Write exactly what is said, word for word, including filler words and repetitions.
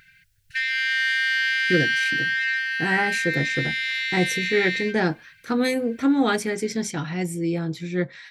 是的，是的，哎，是的，是的，哎，其实真的，他们他们玩起来就像小孩子一样，就是